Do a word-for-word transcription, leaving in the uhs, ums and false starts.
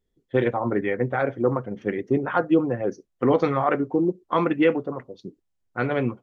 فرقه عمرو دياب، انت عارف اللي هم كانوا فرقتين لحد يومنا هذا في الوطن العربي كله، عمرو دياب وتامر حسني. انا من